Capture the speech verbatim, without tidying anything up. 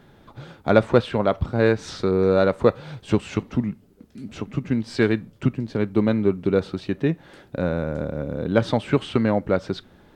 à la fois sur la presse, euh, à la fois sur, sur, tout, sur toute, une série, toute une série de domaines de, de la société, euh, la censure se met en place. Est-ce